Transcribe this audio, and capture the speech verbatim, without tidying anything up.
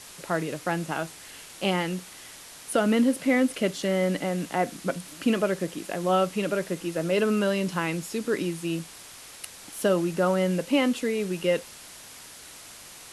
party at a friend's house. And so I'm in his parents' kitchen, and I, peanut butter cookies. I love peanut butter cookies. I made them a million times, super easy. So we go in the pantry, we get